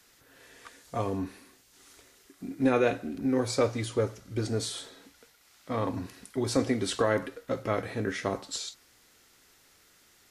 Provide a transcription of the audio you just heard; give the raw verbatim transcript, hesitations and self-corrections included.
Um, now that north, south, east, west business um, was something described about Hendershot's